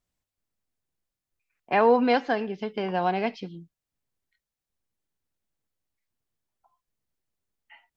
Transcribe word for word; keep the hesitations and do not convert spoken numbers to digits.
É o meu sangue, certeza, é o negativo.